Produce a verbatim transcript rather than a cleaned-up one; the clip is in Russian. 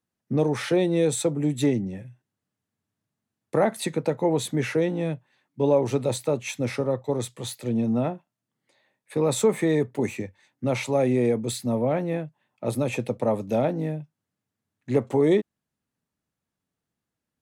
нарушение соблюдения. Практика такого смешения была уже достаточно широко распространена. Философия эпохи нашла ей обоснование, а значит оправдание. Для поэзии